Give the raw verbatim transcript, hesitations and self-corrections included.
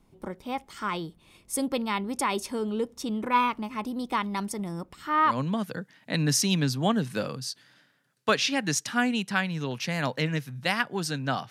ประเทศไทยซึ่งเป็นงานวิจัยเชิงลึกชิ้นแรกนะคะที่มีการนำเสนอภาพ Her own mother and Nasim is one of those but she had this tiny tiny little channel and if that was enough